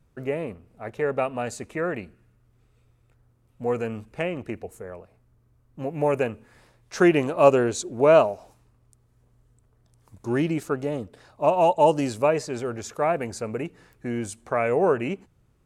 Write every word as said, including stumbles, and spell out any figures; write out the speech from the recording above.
gain. I care about my security more than paying people fairly, more than treating others well. Greedy for gain. All, all, all these vices are describing somebody whose priority